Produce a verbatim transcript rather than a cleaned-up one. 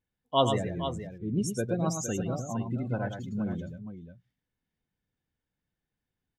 az yer az yer ve nispeten az sayıda ampirik araştırmayla